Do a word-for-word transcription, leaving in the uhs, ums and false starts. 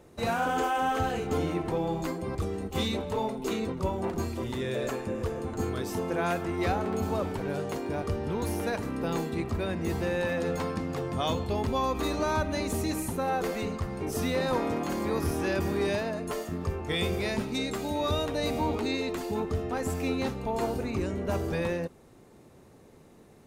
Ai, que bom, que bom, que bom que é uma estrada e a lua branca no sertão de Canidé. Automóvel lá nem se sabe se é homem ou se é mulher. Quem é rico anda em burrico, mas quem é pobre anda a pé.